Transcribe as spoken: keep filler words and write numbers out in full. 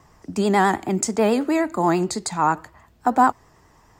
Dina, and today we are going to talk about